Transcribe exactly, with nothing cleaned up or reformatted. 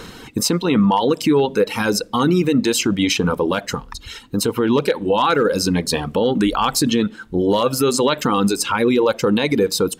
It's simply a molecule that has uneven distribution of electrons. And so if we look at water as an example, the oxygen loves those electrons. It's highly electronegative, so it's